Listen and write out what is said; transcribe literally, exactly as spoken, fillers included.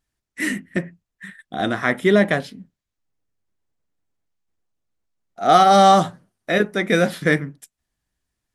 انا حكي لك عشان اه انت كده فهمت.